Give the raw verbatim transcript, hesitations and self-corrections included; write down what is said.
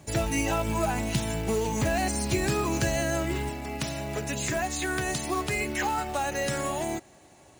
The upright will rescue them, but the treacherous will be caught by their own